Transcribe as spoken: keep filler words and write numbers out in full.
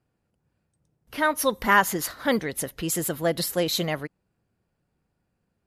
Council passes hundreds of pieces of legislation every year.